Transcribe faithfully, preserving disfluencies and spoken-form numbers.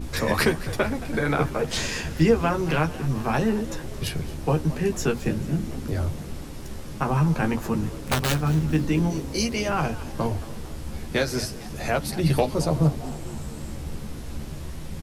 Talk. Danke der Nachfrage. Wir waren gerade im Wald, schön. Wollten Pilze finden, ja. aber haben keine gefunden. Dabei waren die Bedingungen ideal. Oh. Ja, es ist herbstlich, roch es auch noch?